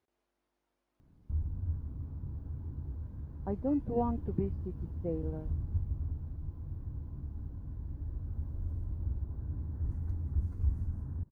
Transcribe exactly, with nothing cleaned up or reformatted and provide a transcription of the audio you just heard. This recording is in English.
I don't want to be city sailor.